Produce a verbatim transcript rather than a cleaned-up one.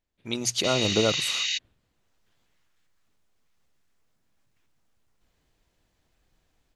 Minsk aynen Belarus.